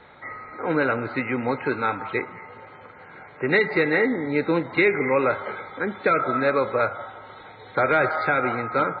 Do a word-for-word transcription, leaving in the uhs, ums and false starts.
오늘 아무 시주 못 나무세 드네 전에 니동 제글로라 안짜도 내봐 다가 차비인다